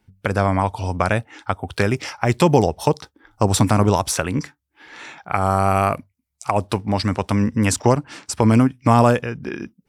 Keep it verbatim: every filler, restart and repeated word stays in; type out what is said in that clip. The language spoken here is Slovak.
predávam alkohol v bare a koktejly. Aj to bol obchod, lebo som tam robil upselling. A, ale to môžeme potom neskôr spomenúť. No ale